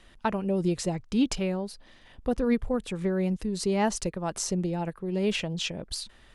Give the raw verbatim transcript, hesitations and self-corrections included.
I don't know the exact details, but the reports are very enthusiastic about symbiotic relationships.